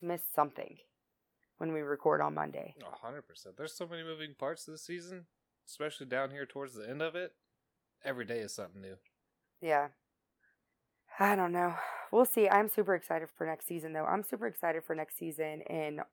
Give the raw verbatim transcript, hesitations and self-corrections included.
miss something when we record on Monday. A hundred percent. There's so many moving parts this season, especially down here towards the end of it. Every day is something new. Yeah. I don't know. We'll see. I'm super excited for next season, though. I'm super excited for next season in